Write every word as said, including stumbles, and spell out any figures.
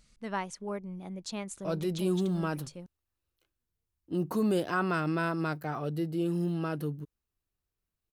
The Vice Warden and the Chancellor ọdịdị ihu mmadụ. Nkume ama ama maka ọdịdị ihu mmadụ bụ